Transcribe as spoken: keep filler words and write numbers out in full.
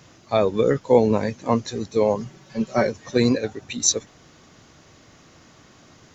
I'll work all night until dawn, and I'll clean every piece of